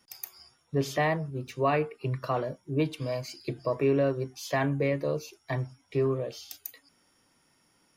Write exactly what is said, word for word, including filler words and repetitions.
The sand is white in color, which makes it popular with sunbathers and tourists.